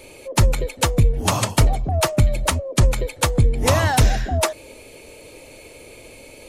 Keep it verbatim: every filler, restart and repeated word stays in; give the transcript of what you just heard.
Wow. Yeah.